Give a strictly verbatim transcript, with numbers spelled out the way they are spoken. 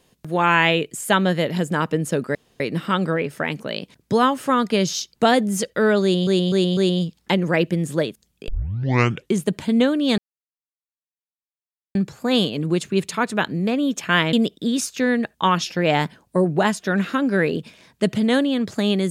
why some of it has not been so great in Hungary, frankly. Blaufränkisch buds early and ripens late. What is the Pannonian Plain, which we've talked about many times in eastern Austria or western Hungary? The Pannonian Plain is